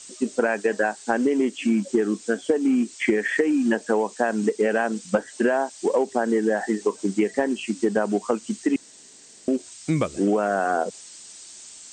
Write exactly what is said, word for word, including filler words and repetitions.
پراگەداخانێکی تێروتەسەلی کێشەی نەتەوەکان لە ئێران بەسترا و ئەو پانێلە حیزبە کوردیەکانیشی تێدا بوو خەڵکی تری و